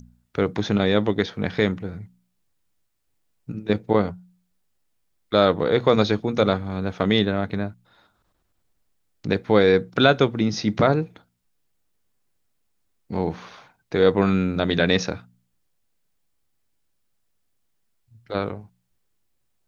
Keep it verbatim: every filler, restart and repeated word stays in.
pero puse Navidad porque es un ejemplo. Después, claro, pues, es cuando se junta la, la familia, más que nada. Después, de plato principal, uff, te voy a poner una milanesa. Claro.